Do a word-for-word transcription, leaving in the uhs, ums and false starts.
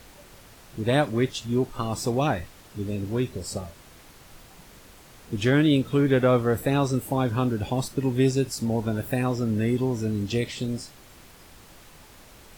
without which you'll pass away within a week or so. The journey included over one thousand five hundred hospital visits, more than one thousand needles and injections,